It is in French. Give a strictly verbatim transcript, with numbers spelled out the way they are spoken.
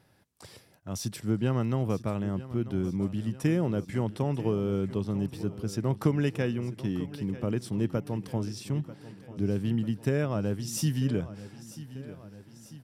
Alors, si tu le veux bien, maintenant, on va si parler un peu de mobilité. On a pu entendre euh, dans un épisode précédent Comlé Caillon qui, qui nous parlait de son épatante transition de la vie militaire à la vie civile.